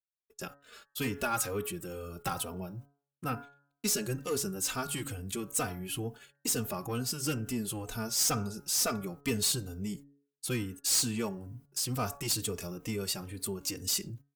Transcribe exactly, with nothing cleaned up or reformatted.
这样，所以大家才会觉得大转弯。那一审跟二审的差距可能就在于说，一审法官是认定说他尚尚有辨识能力，所以适用刑法第十九条的第二项去做减刑。